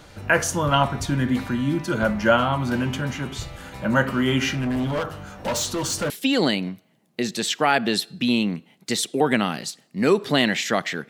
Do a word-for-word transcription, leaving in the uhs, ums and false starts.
Excellent opportunity for you to have jobs and internships and recreation in New York while still studying. Feeling is described as being disorganized, no plan or structure,